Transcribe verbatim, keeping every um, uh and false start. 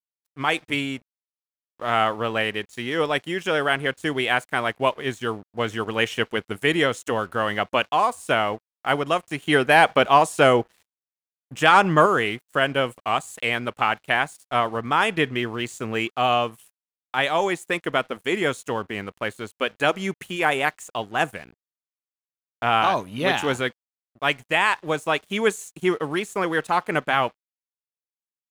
might be uh, related to you. Like usually around here too, we ask kind of like, what is your was your relationship with the video store growing up? But also, I would love to hear that. But also, John Murray, friend of us and the podcast, uh, reminded me recently of. I always think about the video store being the places, but W P I X eleven. Uh, oh yeah, which was a like that was like he was he recently we were talking about